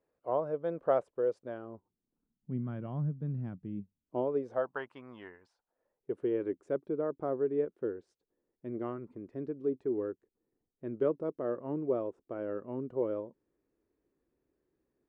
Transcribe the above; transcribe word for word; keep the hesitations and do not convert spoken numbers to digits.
all have been prosperous now. We might all have been happy all these heartbreaking years if we had accepted our poverty at first and gone contentedly to work and built up our own wealth by our own toil.